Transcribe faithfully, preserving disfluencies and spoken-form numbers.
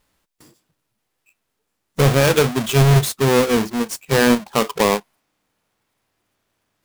The head of the junior school is Miss Karen Tuckwell.